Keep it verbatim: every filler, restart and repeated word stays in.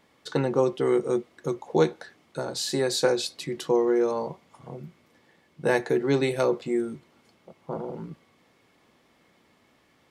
just going to go through a, a quick uh, C S S tutorial um, that could really help you um,